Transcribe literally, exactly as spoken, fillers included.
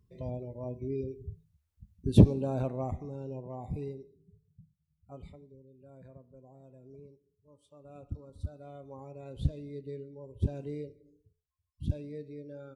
الشيطان الرجيم. بسم الله الرحمن الرحيم. الحمد لله رب العالمين، والصلاة والسلام على سيد المرسلين سيدنا